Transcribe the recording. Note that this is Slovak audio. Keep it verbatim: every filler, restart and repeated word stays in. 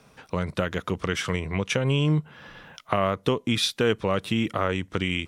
len tak, ako prešli mlčaním. A to isté platí aj pri